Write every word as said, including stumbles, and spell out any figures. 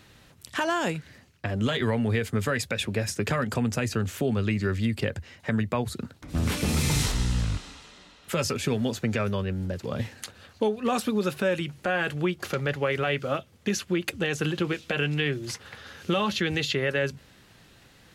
Hello. And later on we'll hear from a very special guest, the current commentator and former leader of UKIP, Henry Bolton. First up, Sean, what's been going on in Medway? Well, last week was a fairly bad week for Medway Labour. This week there's a little bit better news. Last year and this year there's